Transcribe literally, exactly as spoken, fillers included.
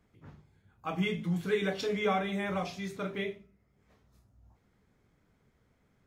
अभी दूसरे इलेक्शन भी आ रहे हैं राष्ट्रीय स्तर पे।